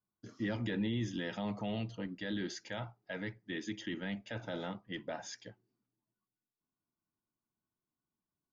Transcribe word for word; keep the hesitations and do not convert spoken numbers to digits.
Il organise les rencontres Galeusca avec des écrivains catalans et basques.